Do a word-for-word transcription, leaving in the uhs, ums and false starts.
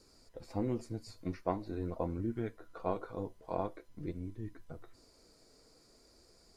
Das Handelsnetz umspannte den Raum Lübeck, Krakau, Prag, Venedig,